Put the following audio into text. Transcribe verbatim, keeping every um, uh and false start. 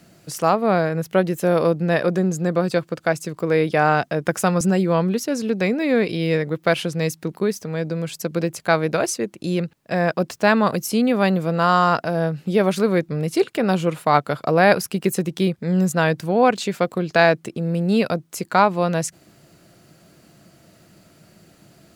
Слава, насправді, це одне, один з небагатьох подкастів, коли я так само знайомлюся з людиною і якби вперше з нею спілкуюсь, тому я думаю, що це буде цікавий досвід. І е, от тема оцінювань, вона е, є важливою не тільки на журфаках, але оскільки це такий, не знаю, творчий факультет, і мені от цікаво, наскільки